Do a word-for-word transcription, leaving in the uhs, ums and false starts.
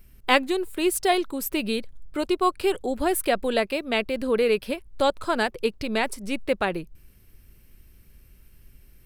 একজন ফ্রিস্টাইল কুস্তিগীর প্রতিপক্ষের উভয় স্ক্যাপুলাকে ম্যাটে ধরে রেখে তৎক্ষণাৎ একটি ম্যাচ জিততে পারে।